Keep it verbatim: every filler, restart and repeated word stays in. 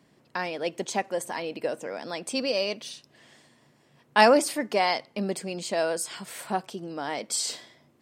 I like the checklist that I need to go through. And like T B H, I always forget in between shows how fucking much